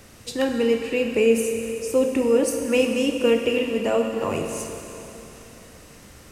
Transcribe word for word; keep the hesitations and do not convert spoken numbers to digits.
military base, so tours may be curtailed without noise.